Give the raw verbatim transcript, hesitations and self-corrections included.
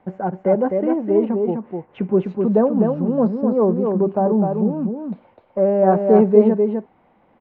até da cerveja, cerveja pô. Tipo, tipo, se tu der um zoom, assim, eu vi que botaram um zoom, é, a cerveja